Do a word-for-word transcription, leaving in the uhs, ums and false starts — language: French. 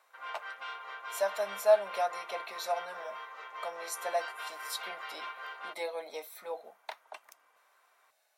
Certaines salles ont gardé quelques ornements, comme les stalactites sculptées ou des reliefs floraux.